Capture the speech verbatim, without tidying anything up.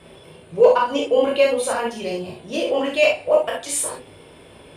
वो अपनी उम्र के अनुसार जी रही हैं। ये उम्र के और पच्चीस साल